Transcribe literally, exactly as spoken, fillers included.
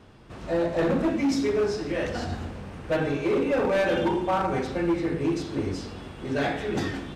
Uh, a look at these figures suggests that the area where a good part of expenditure takes place is actually